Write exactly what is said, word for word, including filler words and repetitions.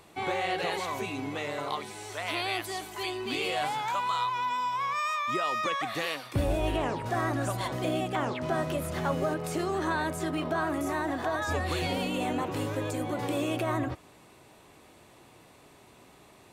Badass female. Oh, you badass female. Yeah, come on. Yo, break it down. Big out bottles, big out buckets. I work too hard to be ballin' on a budget. Me and my people do a big out of